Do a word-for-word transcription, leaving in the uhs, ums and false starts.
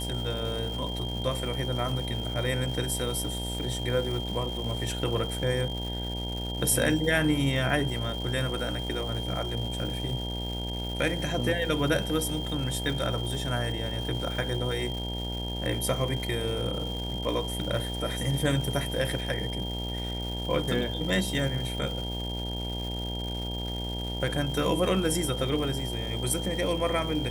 نقطة الضعف الوحيدة اللي عندك ان حاليا انت لسه بس في فريش جراديويت برضه ما فيش خبرة كفاية. بس قال لي يعني عادي، ما كلنا بدأنا كده وهنتعلم ومش عارف ايه. فقال لي انت حتى يعني لو بدأت بس ممكن مش هتبدأ على بوزيشن عالي، يعني هتبدأ حاجة اللي هو ايه، هيمسحوا بيك آه، البلاط في الآخر تحت يعني، فاهم انت تحت آخر حاجة كده. فقلت اوكي. له ماشي يعني مش فارقة. فكانت اوفر اول لذيذة، تجربة لذيذة يعني، وبالذات ان دي أول مرة أعمل